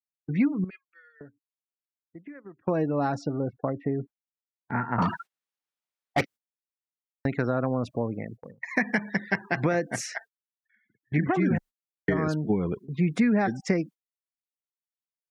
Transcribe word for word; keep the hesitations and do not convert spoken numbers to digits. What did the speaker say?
If you remember, did you ever play The Last of Us Part Two? Uh uh Because I don't want to spoil the game for you. But you do, have on, spoil it. you do have to take